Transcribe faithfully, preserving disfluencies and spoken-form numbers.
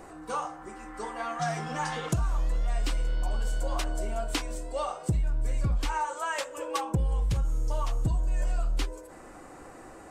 Dog, we can go down right now. Put that shit on the spot, G M T the squad. Bitch, I'm highlight with my motherfucking bar.